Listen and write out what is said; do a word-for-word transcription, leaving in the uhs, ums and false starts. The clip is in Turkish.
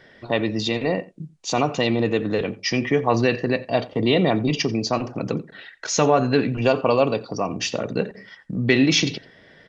kaybedeceğini sana temin edebilirim. Çünkü hazzı ertele- erteleyemeyen birçok insan tanıdım. Kısa vadede güzel paralar da kazanmışlardı. Belli şirketler